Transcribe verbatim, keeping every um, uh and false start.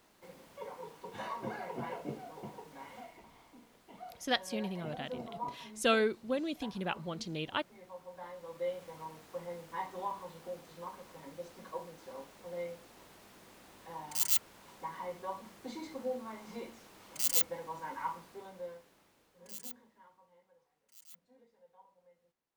So that's the only thing I would add in there. So when we're thinking about want and need, I...